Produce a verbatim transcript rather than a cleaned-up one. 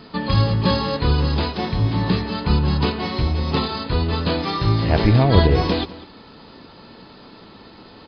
Happy holidays.